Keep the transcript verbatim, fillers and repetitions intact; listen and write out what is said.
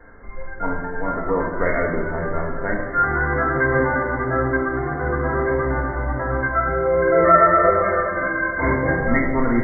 one, one of the world's great overplayers, I would say. Next one of these